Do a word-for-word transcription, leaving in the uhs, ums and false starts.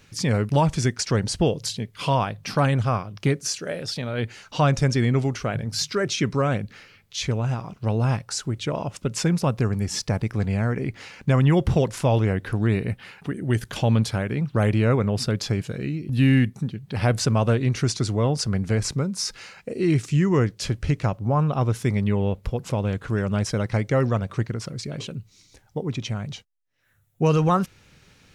It's, you know, life is extreme sports. You know, high, train hard, get stressed, you know, high intensity interval training, stretch your brain. Chill out, relax, switch off. But it seems like they're in this static linearity. Now, in your portfolio career with commentating, radio and also T V, you have some other interest as well, some investments. If you were to pick up one other thing in your portfolio career and they said, okay, go run a cricket association, what would you change? Well, the one